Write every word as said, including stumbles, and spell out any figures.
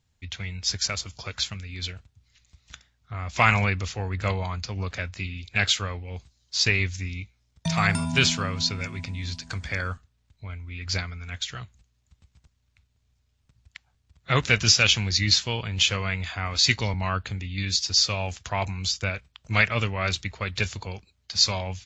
between successive clicks from the user. Uh, finally, before we go on to look at the next row, we'll save the time of this row so that we can use it to compare when we examine the next row. I hope that this session was useful in showing how S Q L M R can be used to solve problems that might otherwise be quite difficult to solve